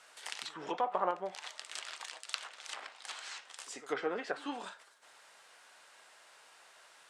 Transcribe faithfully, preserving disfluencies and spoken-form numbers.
Il s'ouvre pas par l'avant. Ces cochonneries, ça s'ouvre.